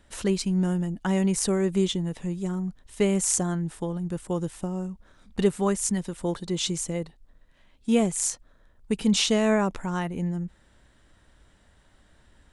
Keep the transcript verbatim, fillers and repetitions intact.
fleeting moment, I only saw a vision of her young, fair son falling before the foe, but her voice never faltered as she said, "Yes, we can share our pride in them."